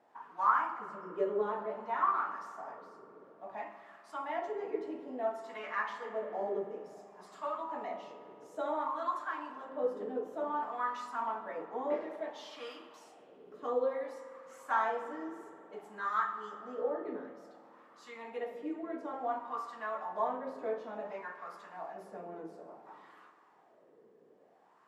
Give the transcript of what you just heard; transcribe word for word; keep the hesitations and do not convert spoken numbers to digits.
Why? Because you can get a lot written down on this side. Okay? So imagine that you're taking notes today actually with all of these. This total commish. Some on little tiny blue post-it notes, some on orange, some on green. All different shapes, colors, sizes. It's not neatly organized. So you're going to get a few words on one post-it note, a longer stretch on a bigger post-it note, and so on and so on.